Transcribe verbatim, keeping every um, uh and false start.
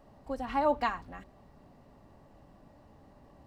กูจะให้โอกาสนะ